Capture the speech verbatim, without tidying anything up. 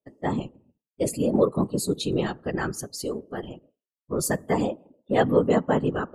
सकता है, इसलिए मूर्खों की सूची में आपका नाम सबसे ऊपर है। हो सकता है कि अब वो व्यापारी वापस